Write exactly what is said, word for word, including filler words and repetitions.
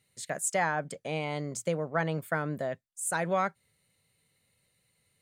got stabbed, and they were running from the sidewalk.